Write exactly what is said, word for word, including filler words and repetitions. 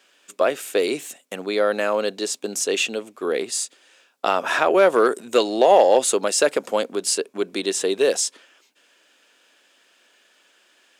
by faith, and we are now in a dispensation of grace. Uh, however, the law, so my second point would would be to say this.